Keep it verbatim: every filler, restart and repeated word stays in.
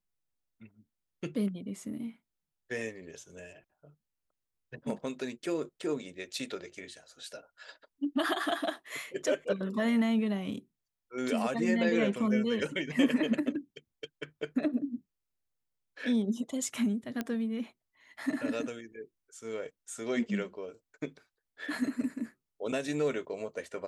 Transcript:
便利ですね。便利ですね。でも本当に競、競技でチートできるじゃん、そしたら。ちょっとバレないぐらい、気づかれないぐらい飛んで。いいね、確かに高跳びで。高跳びですごい、すごい記録を。同じ能力を持った人